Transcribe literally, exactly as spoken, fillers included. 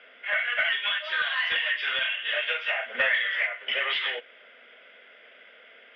Too much of that. Too much of that. Yeah, it does happen. That does happen. It was cool.